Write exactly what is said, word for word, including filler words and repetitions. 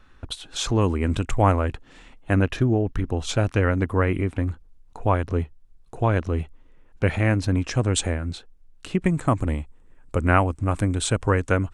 slowly into twilight, and the two old people sat there in the gray evening, quietly, quietly, their hands in each other's hands, keeping company, but now with nothing to separate them